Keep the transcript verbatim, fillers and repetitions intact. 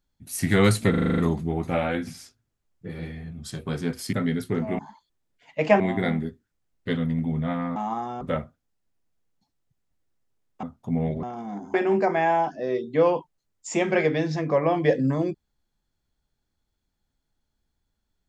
Sí creo que es, pero Bogotá es, eh, no sé, puede ser, sí, también es, por ejemplo, Es que muy grande, pero ninguna, a da, como, mí nunca me ha, eh, yo siempre que pienso en Colombia, nunca